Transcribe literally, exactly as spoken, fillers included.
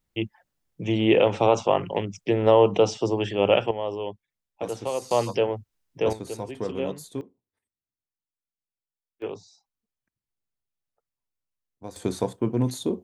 wie, wie ähm, Fahrradfahren. Und genau das versuche ich gerade. Einfach mal so, halt Was das für, Fahrradfahren S- der, was der, für der Musik Software zu lernen. benutzt du? Ja, Was für Software benutzt du?